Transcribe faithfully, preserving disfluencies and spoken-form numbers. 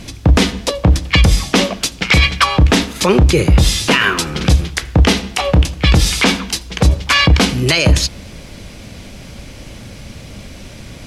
Funky down. Nasty.